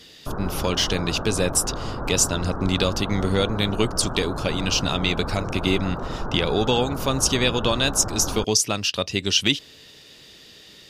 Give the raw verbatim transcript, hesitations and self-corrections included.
vollständig besetzt. Gestern hatten die dortigen Behörden den Rückzug der ukrainischen Armee bekannt gegeben. Die Eroberung von Sjewerodonezk ist für Russland strategisch wichtig.